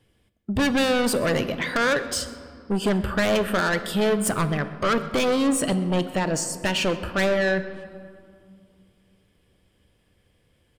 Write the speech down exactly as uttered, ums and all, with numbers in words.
boo-boos or they get hurt. We can pray for our kids on their birthdays and make that a special prayer.